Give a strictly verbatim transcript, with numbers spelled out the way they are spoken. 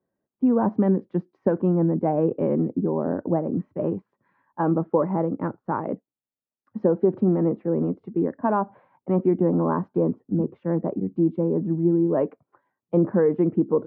few last minutes just soaking in the day in your wedding space um, before heading outside. So fifteen minutes really needs to be your cutoff. And if you're doing the last dance, make sure that your D J is really like encouraging people to